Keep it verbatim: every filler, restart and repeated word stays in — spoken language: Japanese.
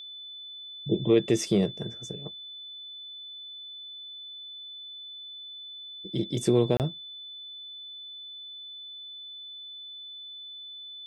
どどうやって好きになったんですか、それは。い、いつ頃から？